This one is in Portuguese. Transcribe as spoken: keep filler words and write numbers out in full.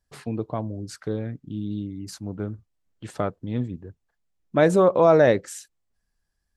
profunda com a música e isso muda, de fato, minha vida. Mas, ô, ô Alex,